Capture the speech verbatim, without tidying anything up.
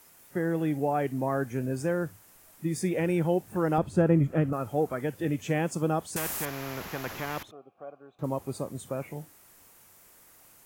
fairly wide margin. Is there, do you see any hope for an upset? Any, not hope, I guess, any chance of an upset? Can, can the Caps or the Predators come up with something special?